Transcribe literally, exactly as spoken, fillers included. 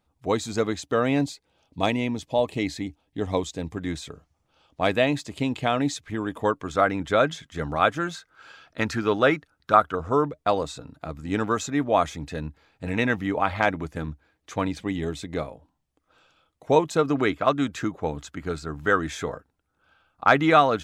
Voices of Experience, my name is Paul Casey, your host and producer. My thanks to King County Superior Court Presiding Judge Jim Rogers and to the late Doctor Herb Ellison of the University of Washington in an interview I had with him twenty-three years ago. Quotes of the week. I'll do two quotes because they're very short. Ideology